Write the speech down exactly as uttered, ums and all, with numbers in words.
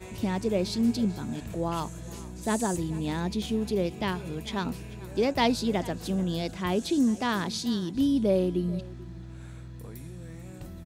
听这个新进榜的歌哦，三十二年这首这个大合唱，伫咧台视六十周年的台庆大戏美丽里。